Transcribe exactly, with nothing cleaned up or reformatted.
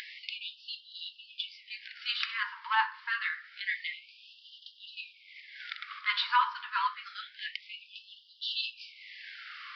She has a black feather in her neck. And she's also developing a little bit of cheeks.